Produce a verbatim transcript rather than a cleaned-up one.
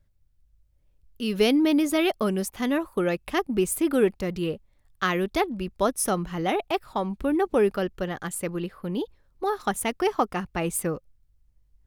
Event মেনেজাৰে অনুষ্ঠানৰ সুৰক্ষাক বেছি গুৰুত্ব দিয়ে আৰু তাত বিপদ চম্ভালাৰ এক সম্পূৰ্ণ পৰিকল্পনা আছে বুলি শুনি মই সঁচাকৈয়ে সকাহ পাইছোঁ।